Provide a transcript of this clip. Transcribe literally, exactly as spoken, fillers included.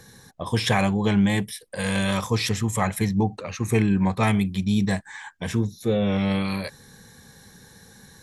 اخش على جوجل مابس، آه، اخش اشوف على الفيسبوك، اشوف المطاعم الجديدة، اشوف آه،